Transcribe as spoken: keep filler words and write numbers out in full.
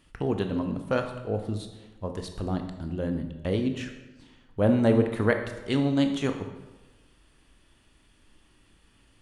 Applauded among the first authors of this polite and learned age, when they would correct the ill nature of